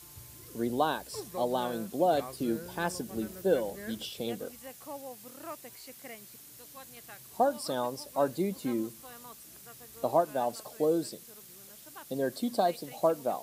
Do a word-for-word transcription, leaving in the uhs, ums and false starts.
Relax, allowing blood to passively fill each chamber. Heart sounds are due to the heart valves closing. And there are two types of heart valves.